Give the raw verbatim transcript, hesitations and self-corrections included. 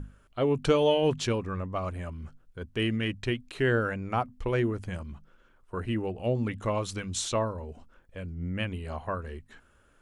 I will tell all children about him, that they may take care and not play with him, for he will only cause them sorrow and many a heartache.